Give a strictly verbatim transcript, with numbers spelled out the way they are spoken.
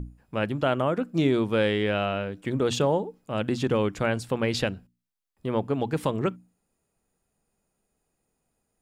Và chúng ta nói rất nhiều về uh, chuyển đổi số, uh, digital transformation. Nhưng một cái, một cái phần rất